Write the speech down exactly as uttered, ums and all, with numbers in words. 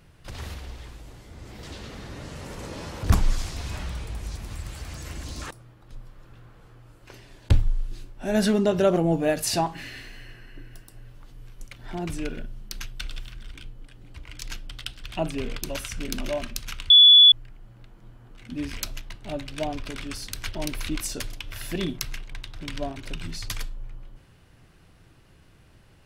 E la seconda della promo persa. Azir. Azir lost game, madonna. These advantages on fits free advantages.